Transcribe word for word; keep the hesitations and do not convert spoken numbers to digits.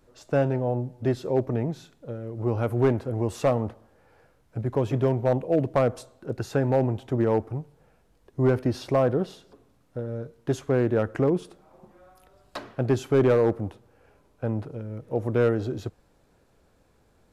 standing on these openings uh, will have wind and will sound. And because you don't want all the pipes at the same moment to be open, we have these sliders. Uh, this way they are closed, and this way they are opened. And uh, over there is, is a